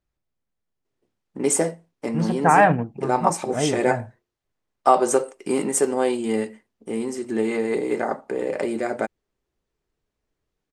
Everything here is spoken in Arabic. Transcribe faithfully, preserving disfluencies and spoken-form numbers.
نسى انه نسى ينزل التعامل يلعب مع بالظبط، اصحابه في ايوه فاهم. الشارع. اه بالظبط، ي- نسى ان هو ي- ينزل ي- يلعب اي لعبة